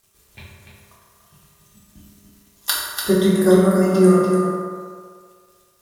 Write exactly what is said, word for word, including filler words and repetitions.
Rydw i'n gorfod mynd i oed.